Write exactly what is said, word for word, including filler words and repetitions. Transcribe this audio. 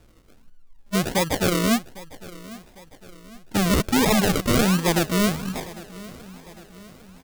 You said two. I hope you understand what it means.